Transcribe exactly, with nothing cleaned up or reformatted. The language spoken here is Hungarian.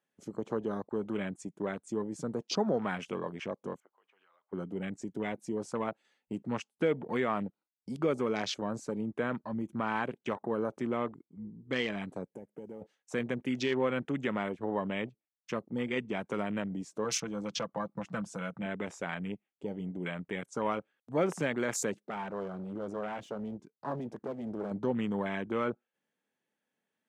függ, hogy hogy alakul a Durant szituáció, viszont egy csomó más dolog is attól függ, hogy hogy alakul a Durant szituáció, szóval itt most több olyan igazolás van szerintem, amit már gyakorlatilag bejelenthettek. Például szerintem té jé Warren tudja már, hogy hova megy, csak még egyáltalán nem biztos, hogy az a csapat most nem szeretne elbeszállni Kevin Durantért. Szóval valószínűleg lesz egy pár olyan igazolás, amint, amint a Kevin Durant dominó eldől,